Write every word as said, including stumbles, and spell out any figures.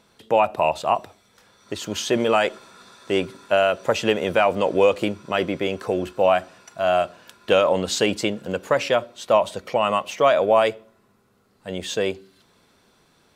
bypass up. This will simulate the uh, pressure limiting valve not working, maybe being caused by uh, dirt on the seating, and the pressure starts to climb up straight away, and you see